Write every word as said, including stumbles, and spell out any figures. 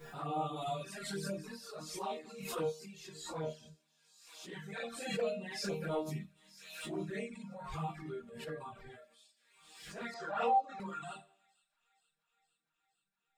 Uh, this actually says this is a slightly facetious question. If Beyonce done X F L T, would they be more popular than Carolina Panthers? Next, I only doing that.